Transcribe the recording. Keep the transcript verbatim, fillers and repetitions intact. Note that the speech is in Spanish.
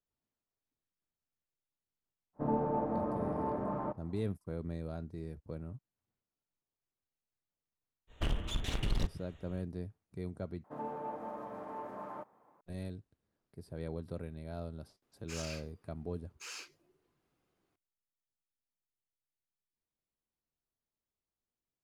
Este, también fue medio anti después, ¿no? Exactamente, que un capitán él que se había vuelto renegado en la selva de Camboya.